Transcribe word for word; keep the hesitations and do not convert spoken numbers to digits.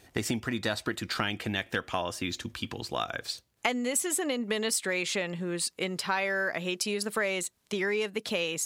They seem pretty desperate to try and connect their policies to people's lives. And this is an administration whose entire, I hate to use the phrase, theory of the case